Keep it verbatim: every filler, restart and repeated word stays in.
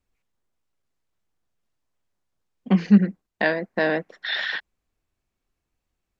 Evet, evet.